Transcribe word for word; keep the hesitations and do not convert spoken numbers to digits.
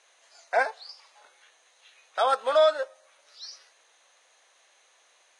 ඈ තවත් මොනවද